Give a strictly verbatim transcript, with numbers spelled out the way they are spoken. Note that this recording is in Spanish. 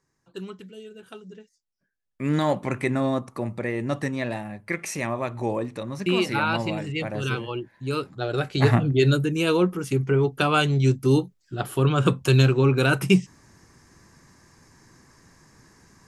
el multiplayer del Halo tres? No, porque no compré, no tenía la, creo que se llamaba Gold, o no sé cómo Sí, se ah, sí, en llamaba ese tiempo para era hacer. Gol. Yo, la verdad es que yo Ajá. también no tenía Gol, pero siempre buscaba en YouTube la forma de obtener Gol gratis.